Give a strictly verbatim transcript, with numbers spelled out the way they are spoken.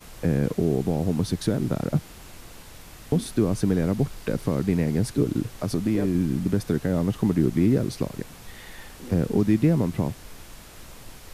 eh, och vara homosexuell där. Måste du assimilera bort det för din egen skull. Alltså det är ju det bästa du kan göra, annars kommer du att bli ihjälslagen. Eh, och det är det man pratar